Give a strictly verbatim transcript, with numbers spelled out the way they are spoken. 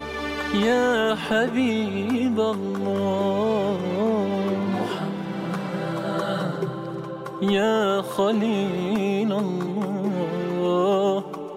يا حبيب الله محمد يا خليل الله